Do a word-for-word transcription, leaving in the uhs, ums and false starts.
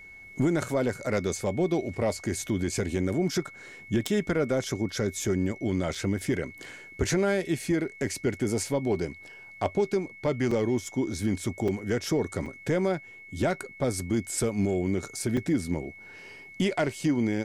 Вы на хвалях Радасвабоду у праскай студыі Сергей Навумчык, якія перадачы гучаць сёння ў нашым эфіры. Пачынае эфір «Экспертыза свабоды», а потым па-беларуску з Вінцуком-Вячоркам. Тэма «Як пазбыцца моўных саветызмаў». І архіўныя